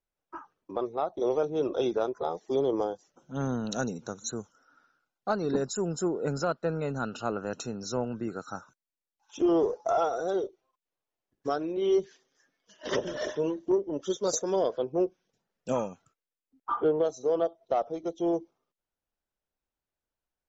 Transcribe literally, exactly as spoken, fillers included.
มันลาดอย่างเวลเห็นไอ้ด้านกลางคุยนี่มาอืมอันนี้ตักจูอันนี้เลยจุงจูเอ็งจะเต้นเงินหันทัลเวทินซงบีกะค่ะจูอ่าเฮ้ยวันนี้คุณคุณคุณคริสต์มาสเข้ามากันหุ้งอ๋อเอ็งว่าโซนับตาเพ่ก็จู